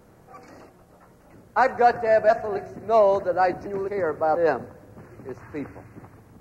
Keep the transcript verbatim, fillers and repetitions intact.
I've got to have athletes know that I genuinely care about them, his people.